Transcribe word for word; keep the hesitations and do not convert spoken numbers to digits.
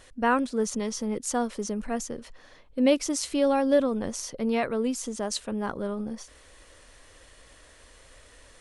Boundlessness in itself is impressive. It makes us feel our littleness, and yet releases us from that littleness.